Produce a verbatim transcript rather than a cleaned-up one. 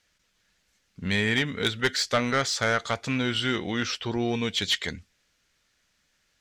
Мээрим Өзбекстанга саякатын өзү уюштурууну чечкен.